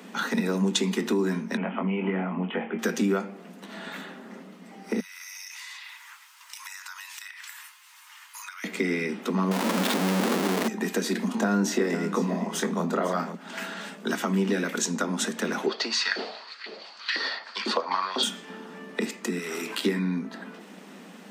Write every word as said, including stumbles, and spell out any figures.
ha generado mucha inquietud en, en la familia, mucha expectativa. Eh, inmediatamente, una vez que tomamos conocimiento de, de esta circunstancia y de cómo se encontraba la familia, la presentamos este, a la justicia. Informamos este, quién